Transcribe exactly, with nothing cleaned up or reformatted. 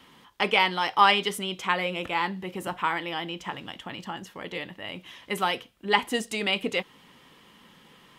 Again, like, I just need telling again, because apparently I need telling like twenty times before I do anything, is like, letters do make a difference.